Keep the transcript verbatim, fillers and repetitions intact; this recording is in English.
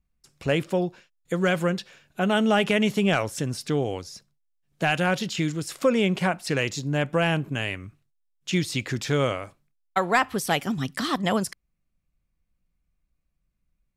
playful, irreverent, and unlike anything else in stores. That attitude was fully encapsulated in their brand name, Juicy Couture. Our rep was like, oh my God, no one's